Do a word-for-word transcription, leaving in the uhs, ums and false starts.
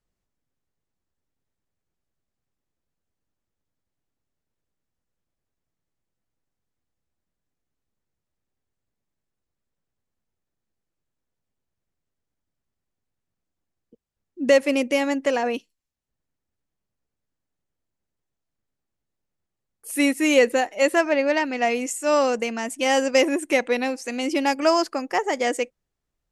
Definitivamente la vi. Sí, sí, esa, esa película me la he visto demasiadas veces que apenas usted menciona globos con casa, ya sé.